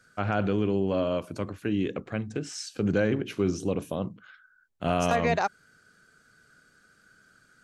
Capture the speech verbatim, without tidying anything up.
I had a little uh, photography apprentice for the day, which was a lot of fun. Um, so good.